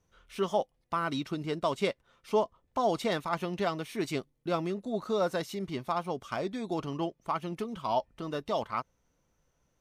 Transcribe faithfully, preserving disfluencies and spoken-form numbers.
事后，巴黎春天道歉，说抱歉发生这样的事情，两名顾客在新品发售排队过程中发生争吵，正在调查。